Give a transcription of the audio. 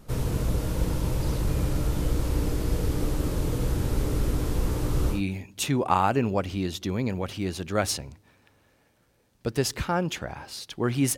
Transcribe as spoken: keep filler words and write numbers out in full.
Too odd in what he is doing and what he is addressing. But this contrast, where he's